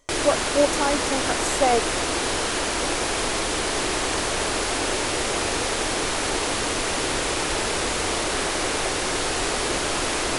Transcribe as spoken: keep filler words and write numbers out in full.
What, what I have said